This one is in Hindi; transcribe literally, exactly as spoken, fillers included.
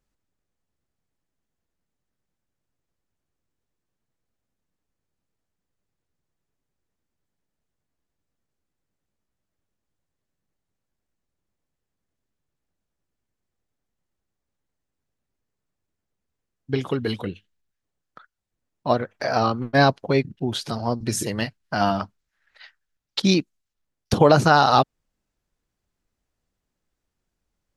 बिल्कुल बिल्कुल। और अ, मैं आपको एक पूछता हूँ अब विषय में अ, कि थोड़ा सा